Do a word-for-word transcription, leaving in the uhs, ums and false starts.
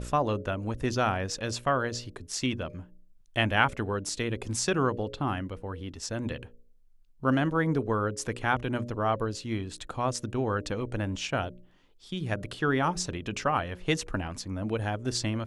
followed them with his eyes as far as he could see them, and afterwards stayed a considerable time before he descended. Remembering the words the captain of the robbers used to cause the door to open and shut, he had the curiosity to try if his pronouncing them would have the same